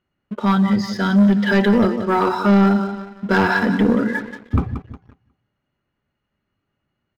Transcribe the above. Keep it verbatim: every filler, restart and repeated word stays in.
upon his son the title of Raja Bahadur.